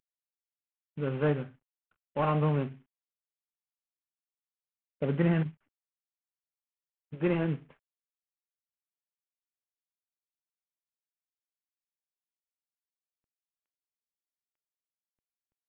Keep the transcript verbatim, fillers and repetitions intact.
ده ازاي ده؟ ولا عندهم ايه؟ طب اديني هنت. اديني هنت.